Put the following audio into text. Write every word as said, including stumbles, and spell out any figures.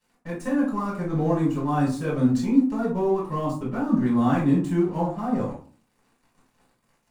At ten o'clock in the morning, July seventeenth, I bowl across the boundary line into Ohio.